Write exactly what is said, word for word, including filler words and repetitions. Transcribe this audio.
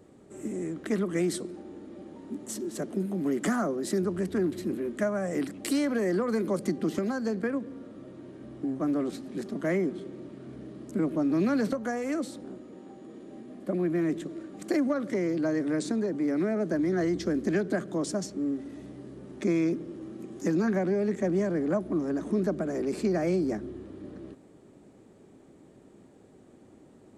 Eh, ¿Qué es lo que hizo? Sacó un comunicado diciendo que esto significaba el quiebre del orden constitucional del Perú, cuando los, les toca a ellos. Pero cuando no les toca a ellos, está muy bien hecho. Está igual que la declaración de Villanueva también ha dicho, entre otras cosas, que Hernán Garrido que había arreglado con los de la Junta para elegir a ella.